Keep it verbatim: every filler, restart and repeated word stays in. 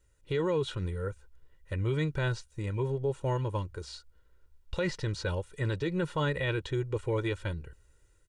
He arose from the earth, and moving past the immovable form of Uncas, placed himself in a dignified attitude before the offender.